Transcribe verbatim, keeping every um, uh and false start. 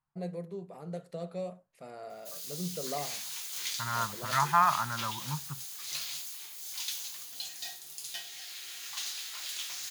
عندك برضو يبقى عندك طاقة فلازم تطلعها. انا هتطلعها في ايه؟ بصراحه انا لو نص